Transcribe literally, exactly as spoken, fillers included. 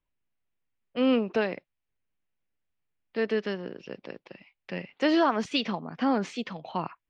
嗯，对，对对对对对对对对对，这就是他们系统嘛，他们系统化。